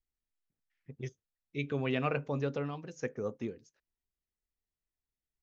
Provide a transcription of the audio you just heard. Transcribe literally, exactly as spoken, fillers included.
Y, y como ya no respondió otro nombre, se quedó Tibers.